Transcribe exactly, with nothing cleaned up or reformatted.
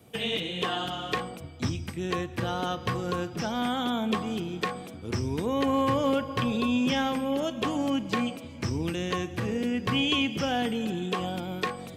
एक ताप कांदी रोटियां वो दूजी उड़क दी बड़ियां।